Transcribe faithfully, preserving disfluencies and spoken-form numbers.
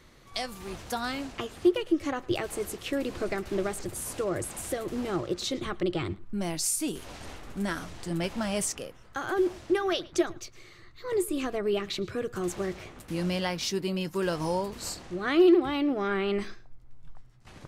Every time? I think I can cut off the outside security program from the rest of the stores, so no, it shouldn't happen again. Merci. Now, to make my escape. Uh, um, no wait, don't. I want to see how their reaction protocols work. You mean like shooting me full of holes? Wine, wine, wine.